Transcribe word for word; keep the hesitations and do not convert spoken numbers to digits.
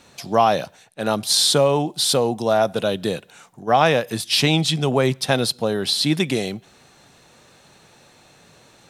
Raya, and I'm so, so glad that I did. Raya is changing the way tennis players see the game.